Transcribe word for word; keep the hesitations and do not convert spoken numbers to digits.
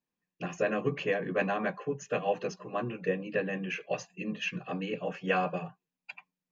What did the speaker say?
Nach seiner Rückkehr übernahm er kurz darauf das Kommando der niederländisch-ostindischen Armee auf Java.